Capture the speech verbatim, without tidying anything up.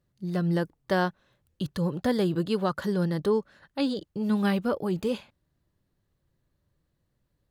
ꯂꯝꯂꯛꯇ ꯏꯇꯣꯝꯇ ꯂꯩꯕꯒꯤ ꯋꯥꯈꯜꯂꯣꯟ ꯑꯗꯨ ꯑꯩ ꯅꯨꯡꯉꯥꯏꯕ ꯑꯣꯏꯗꯦ꯫